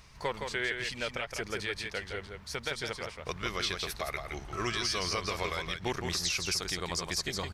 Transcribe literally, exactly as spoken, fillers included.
Korn, czy jakieś inne atrakcje dla dzieci, także serdecznie zapraszam. Odbywa się to w parku. Ludzie są zadowoleni. Burmistrz Wysokiego Mazowieckiego